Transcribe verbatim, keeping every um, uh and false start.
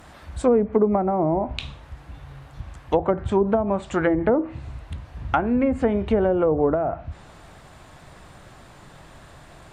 so ఇప్పుడు మనం ఒకటి చూద్దాము స్టూడెంట్, అన్ని సంఖ్యలలో కూడా